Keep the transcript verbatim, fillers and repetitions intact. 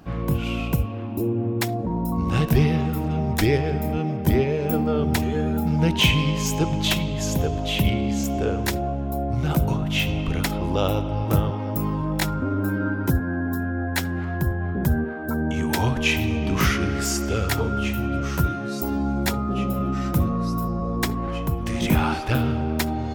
На белом, белом, белом, на чистом, чистом, чистом, на очень прохладном и очень душистом, очень душистом, очень душистом, очень. Ты рядом.